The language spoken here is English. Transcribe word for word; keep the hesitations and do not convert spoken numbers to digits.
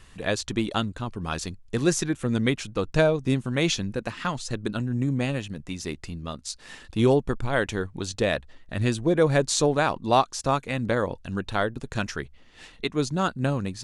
as to be uncompromising, elicited from the maitre d'hotel the information that the house had been under new management these eighteen months. The old proprietor was dead, and his widow had sold out lock, stock, and barrel and retired to the country. It was not known exactly